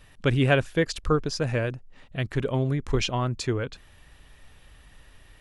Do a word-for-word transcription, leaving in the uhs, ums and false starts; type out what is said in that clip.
but he had a fixed purpose ahead and could only push on to it.